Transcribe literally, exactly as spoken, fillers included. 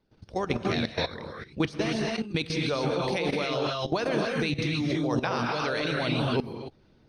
porting category, which then makes you go, okay, well, whether they do or not, whether anyone